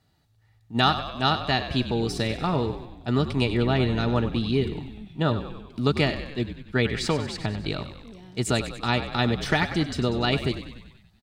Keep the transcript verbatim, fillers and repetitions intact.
Not not that people will say, oh, I'm looking at your light and I want to be you. No, look at the greater source kind of deal. It's like I, I'm attracted to the life that